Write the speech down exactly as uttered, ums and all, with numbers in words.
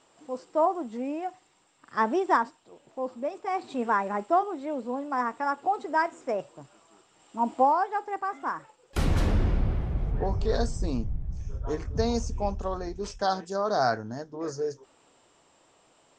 fosse todo dia, avisasse, fosse bem certinho, vai, vai todo dia os ônibus, mas aquela quantidade certa. Não pode ultrapassar. Porque assim, ele tem esse controle aí dos carros de horário, né? Duas vezes